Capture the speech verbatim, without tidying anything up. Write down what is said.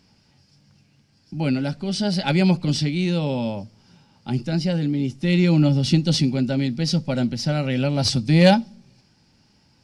Bueno, las cosas, habíamos conseguido a instancias del Ministerio unos doscientos cincuenta mil pesos para empezar a arreglar la azotea.